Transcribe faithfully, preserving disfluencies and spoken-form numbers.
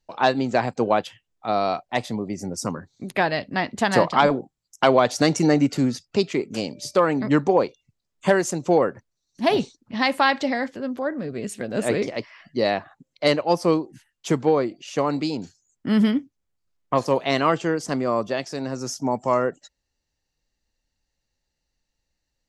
that means I have to watch uh, action movies in the summer. Got it. Nine, ten so out of ten. I, I watched nineteen ninety-two's Patriot Games, starring your boy, Harrison Ford. Hey, high five to Harrison Ford movies for this I, week. I, yeah. And also your boy, Sean Bean. Mm-hmm. Also, Ann Archer, Samuel L. Jackson has a small part.